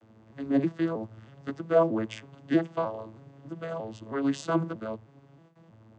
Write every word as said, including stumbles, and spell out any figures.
They may feel that the bell witch did follow the bells, or at least some of the bells.